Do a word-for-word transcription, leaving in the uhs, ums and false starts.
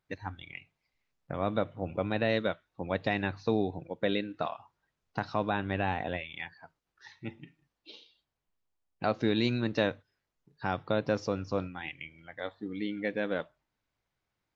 จะทำยังไงแต่ว่าแบบผมก็ไม่ได้แบบผมก็ใจนักสู้ผมก็ไปเล่นต่อถ้าเข้าบ้านไม่ได้อะไรอย่างเงี้ยครับแล้วฟิลลิ่งมันจะครับก็จะโซนๆหน่อยหนึ่งแล้วก็ฟิลลิ่งก็จะแบบ